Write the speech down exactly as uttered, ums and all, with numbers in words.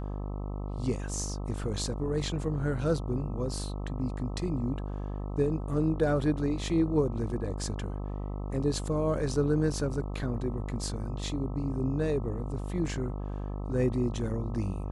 Yes, if her separation from her husband was to be continued, then undoubtedly she would live at Exeter, and as far as the limits of the county were concerned, she would be the neighbour of the future Lady Geraldine.